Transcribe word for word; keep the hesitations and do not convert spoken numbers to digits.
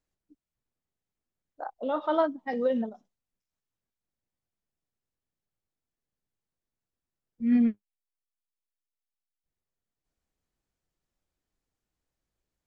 لا لو خلاص احنا كبرنا بقى. امم.